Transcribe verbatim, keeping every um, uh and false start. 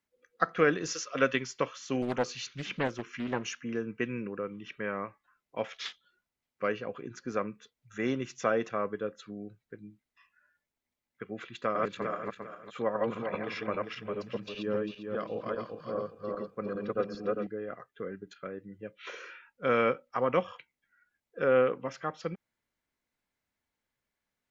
Aktuell ist es allerdings doch so, dass ich nicht mehr so viel am Spielen bin oder nicht mehr oft, weil ich auch insgesamt wenig Zeit habe dazu. Bin beruflich da einfach, einfach zu eingespannt und hier, hier auch, auch äh, die Komponente, die wir ja aktuell betreiben hier. Äh, aber doch, äh, was gab's denn?